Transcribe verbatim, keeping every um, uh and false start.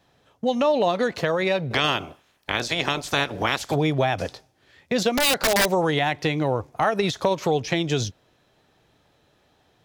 will no longer carry a gun as he hunts that wascally wabbit. Is America overreacting, or are these cultural changes